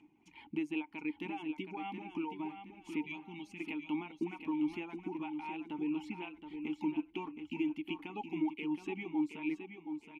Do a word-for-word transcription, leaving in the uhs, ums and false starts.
Desde la carretera Desde antigua a Monclova se dio a conocer que al tomar una pronunciada curva a alta velocidad, el conductor, identificado como Eusebio González,